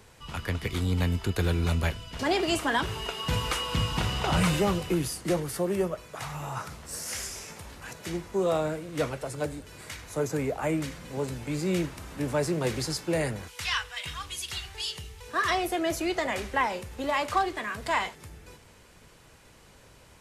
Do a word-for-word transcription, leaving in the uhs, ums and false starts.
akan keinginan itu terlalu lambat. Mana pergi semalam? Ah, yang, eh, yang, sorry, yang, ah, I terlupa, ah, yang tak sengaja. Sorry, sorry, I was busy revising my business plan. Yeah, but how busy can you be? Ha, I S M S you tak nak reply. Bila I call, you tak nak angkat.